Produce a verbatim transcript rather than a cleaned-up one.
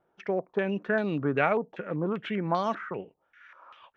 stop ten ten without a military marshal